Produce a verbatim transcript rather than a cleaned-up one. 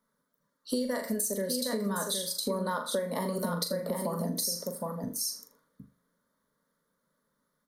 He that considers he that too considers much too will not bring anything, not bring to, performance. anything to performance.